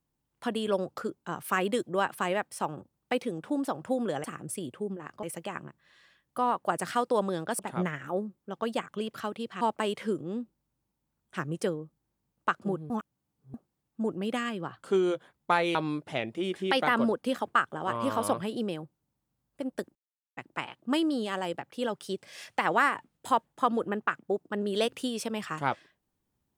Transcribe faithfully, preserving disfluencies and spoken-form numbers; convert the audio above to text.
พอดีลงคือเอ่อไฟล์ดึกด้วยไฟล์แบบสองไปถึงทุ่มสองทุ่มหรืออะไร สามสี่ ทุ่มละก็สักอย่างอ่ะก็กว่าจะเข้าตัวเมืองก็แบบหนาวแล้วก็อยากรีบเข้าที่พักพอไปถึงหาไม่เจอปักหมุดหมุดไม่ได้ว่ะคือไปตามแผนที่ที่ไปตามหมุดที่เขาปักแล้วอ่ะที่เขาส่งให้อีเมลเป็นตึกแปลกๆไม่มีอะไรแบบที่เราคิดแต่ว่าพอพอหมุดมันปักปุ๊บมันมีเลขที่ใช่ไหมคะ